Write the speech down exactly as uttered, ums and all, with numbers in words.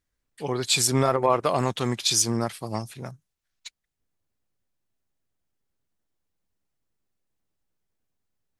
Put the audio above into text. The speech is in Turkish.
Orada çizimler vardı, anatomik çizimler falan filan.